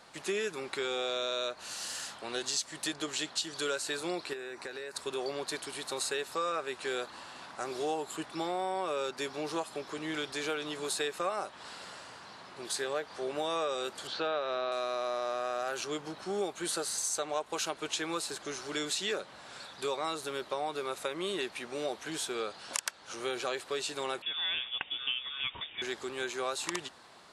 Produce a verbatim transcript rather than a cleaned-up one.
Donc euh, on a discuté d'objectifs de la saison qui, qui allait être de remonter tout de suite en C F A avec euh, un gros recrutement, euh, des bons joueurs qui ont connu le, déjà le niveau C F A. Donc c'est vrai que pour moi euh, tout ça a, a joué beaucoup. En plus ça, ça me rapproche un peu de chez moi, c'est ce que je voulais aussi, de Reims, de mes parents, de ma famille. Et puis bon, en plus euh, j'arrive pas ici dans la j'ai connu à Jura Sud.